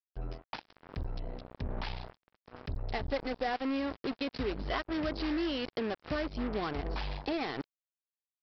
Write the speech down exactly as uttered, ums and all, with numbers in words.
At Fitness Avenue, we get you exactly what you need in the price you want it. And